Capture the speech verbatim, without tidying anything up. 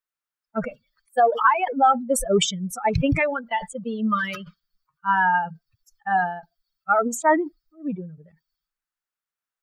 Okay, so I love this ocean, so I think I want that to be my, uh, uh, are we started? What are we doing over there?